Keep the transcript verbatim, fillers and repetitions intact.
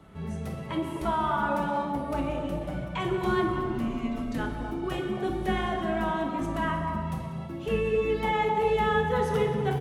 And far away, and one little duck with the feather on his back, he led the others with the